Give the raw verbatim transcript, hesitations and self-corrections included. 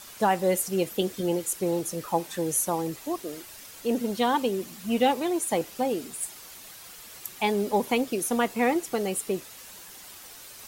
diversity of thinking and experience and culture is so important. In Punjabi, you don't really say please and or thank you. So my parents, when they speak